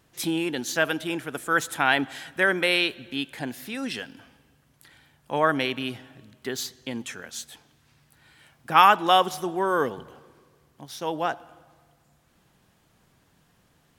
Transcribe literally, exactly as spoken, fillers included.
sixteen and seventeen for the first time, there may be confusion or maybe disinterest. God loves the world. Well, so what?